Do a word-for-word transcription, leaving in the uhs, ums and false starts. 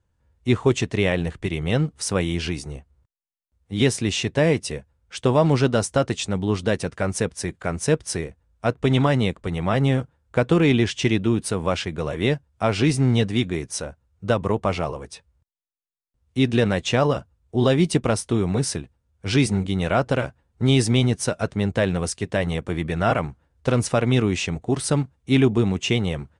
и хочет реальных перемен в своей жизни. Если считаете, что вам уже достаточно блуждать от концепции к концепции, от понимания к пониманию, которые лишь чередуются в вашей голове, а жизнь не двигается, добро пожаловать. И для начала уловите простую мысль: жизнь генератора не изменится от ментального скитания по вебинарам, трансформирующим курсам и любым учениям,